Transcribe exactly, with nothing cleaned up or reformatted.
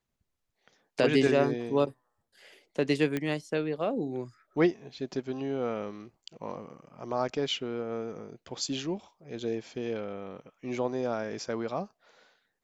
T'as Moi, déjà, j'étais... toi, t'as déjà venu à Essaouira ou? Oui, j'étais venu euh, en- à Marrakech euh, pour six jours et j'avais fait euh, une journée à Essaouira